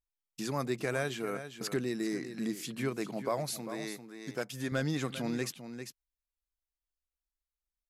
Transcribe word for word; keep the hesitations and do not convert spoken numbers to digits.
Disons un décalage, euh, parce que les, les, les figures des grands-parents sont des, des papis, des mamies, les gens qui ont de l'expérience.